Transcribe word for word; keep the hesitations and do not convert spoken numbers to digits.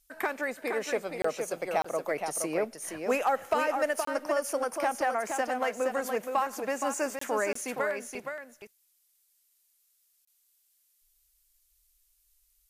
Countries, Peter Schiff of Euro Pacific Capital, great to see you. We are five minutes from the close, so let's count down our seven late movers with Fox Business's Tracy Burns.